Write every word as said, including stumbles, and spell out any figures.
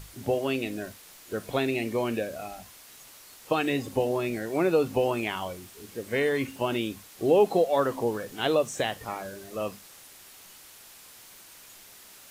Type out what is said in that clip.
bowling, and they're they're planning on going to uh, Fun Is Bowling or one of those bowling alleys. It's a very funny local article written. I love satire, and I love